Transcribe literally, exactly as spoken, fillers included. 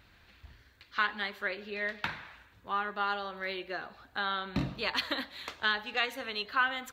hot knife right here, water bottle, I'm ready to go. Um, yeah, uh, if you guys have any comments,